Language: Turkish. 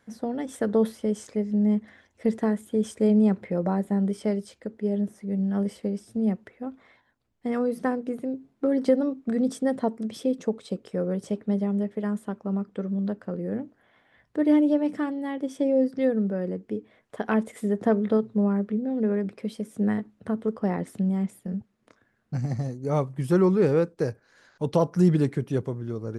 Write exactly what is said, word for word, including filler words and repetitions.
Sonra işte dosya işlerini, kırtasiye işlerini yapıyor. Bazen dışarı çıkıp yarınsı günün alışverişini yapıyor. Hani o yüzden bizim böyle canım gün içinde tatlı bir şey çok çekiyor. Böyle çekmecemde falan saklamak durumunda kalıyorum. Böyle hani yemekhanelerde şey özlüyorum böyle bir ta- artık sizde tabldot mu var bilmiyorum da böyle bir köşesine tatlı koyarsın yersin. Ya güzel oluyor evet de o tatlıyı bile kötü yapabiliyorlar